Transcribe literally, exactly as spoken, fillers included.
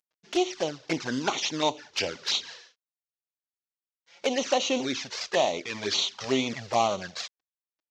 Give them international jokes. In this session, we should stay in this green environment.